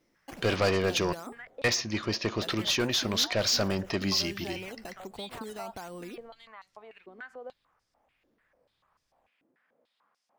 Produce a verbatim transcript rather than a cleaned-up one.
per varie ragioni. I resti di queste costruzioni sono scarsamente visibili.